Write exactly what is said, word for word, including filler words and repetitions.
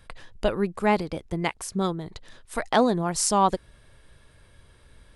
but regretted it the next moment, for Eleanor saw the